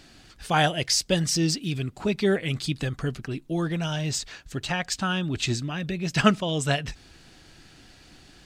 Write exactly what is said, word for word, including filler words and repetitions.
file expenses even quicker and keep them perfectly organized for tax time, which is my biggest downfall, is that